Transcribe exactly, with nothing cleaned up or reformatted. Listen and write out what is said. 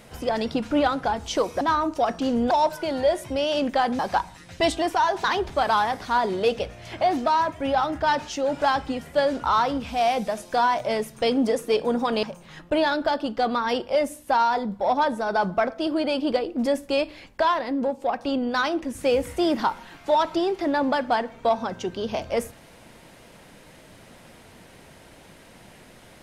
यानी कि प्रियंका चोपड़ा नाम फोर्टी टॉप्स की लिस्ट में इनका लगा। पिछले साल नाइन्थ पर आया था, लेकिन इस बार प्रियंका चोपड़ा की फिल्म आई है द स्काई इज पिंक, जिससे उन्होंने प्रियंका की कमाई इस साल बहुत ज्यादा बढ़ती हुई देखी गई, जिसके कारण वो उनचास से सीधा चौदहवें नंबर पर पहुंच चुकी है। इस